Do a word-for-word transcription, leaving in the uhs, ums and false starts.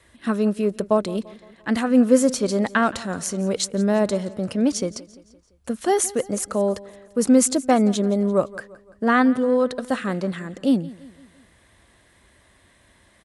Having viewed the body, and having visited an outhouse in which the murder had been committed, the first witness called was Mister Benjamin Rook, landlord of the Hand in Hand Inn.